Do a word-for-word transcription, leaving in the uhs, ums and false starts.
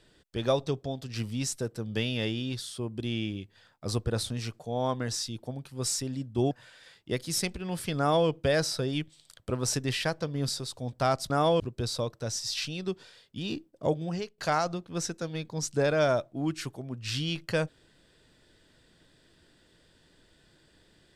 pegar o teu ponto de vista também aí sobre as operações de e-commerce, como que você lidou. E aqui sempre no final eu peço aí para você deixar também os seus contatos para o pessoal que está assistindo e algum recado que você também considera útil como dica.